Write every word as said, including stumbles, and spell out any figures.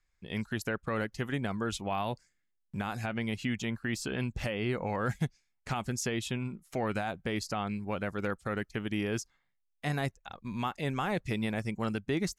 increase their productivity numbers while not having a huge increase in pay or compensation for that based on whatever their productivity is. And I, my, in my opinion, I think one of the biggest